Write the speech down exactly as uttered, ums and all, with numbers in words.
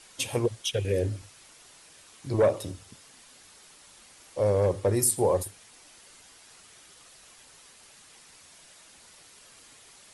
مش حلو شغال دلوقتي. آه باريس وارسنال.